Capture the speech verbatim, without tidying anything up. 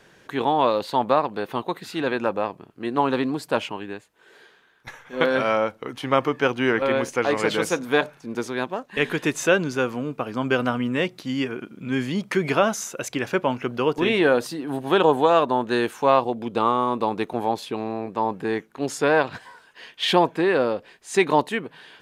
Concurrent euh, sans barbe, enfin quoi que s'il avait de la barbe. Mais non, il avait une moustache, Henri Dess. Euh... Euh, tu m'as un peu perdu avec euh, les moustaches avec sa chaussette verte, tu ne te souviens pas? Et à côté de ça, nous avons par exemple Bernard Minet qui euh, ne vit que grâce à ce qu'il a fait pendant le Club Dorothée. Oui, euh, si, vous pouvez le revoir dans des foires au boudin, dans des conventions, dans des concerts, chanter euh, ses grands tubes.